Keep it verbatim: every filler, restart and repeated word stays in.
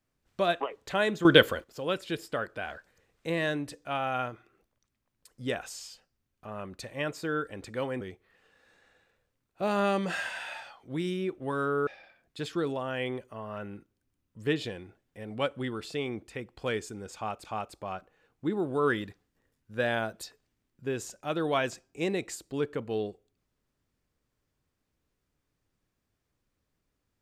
But right. times were different. So let's just start there. And uh, yes, um, to answer and to go in, um, we were just relying on vision and what we were seeing take place in this hot hotspot. We were worried that this otherwise inexplicable